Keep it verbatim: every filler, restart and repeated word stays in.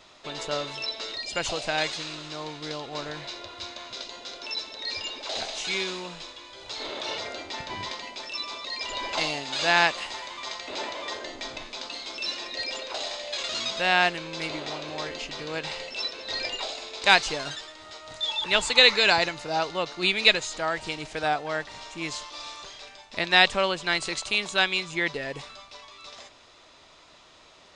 Points of special attacks in no real order. Got you. And that. And that, and maybe one more, it should do it. Gotcha. And you also get a good item for that. Look, we even get a star candy for that work. Jeez. And that total is nine sixteen, so that means you're dead.